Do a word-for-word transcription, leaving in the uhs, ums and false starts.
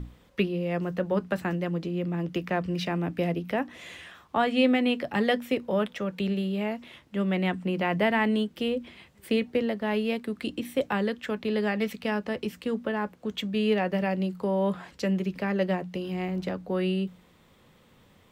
प्रिय है, मतलब बहुत पसंद है मुझे ये मांग टीका अपनी श्यामा प्यारी का। और ये मैंने एक अलग से और चोटी ली है जो मैंने अपनी राधा रानी के सिर पे लगाई है, क्योंकि इससे अलग चोटी लगाने से क्या होता है, इसके ऊपर आप कुछ भी राधा रानी को चंद्रिका लगाते हैं या कोई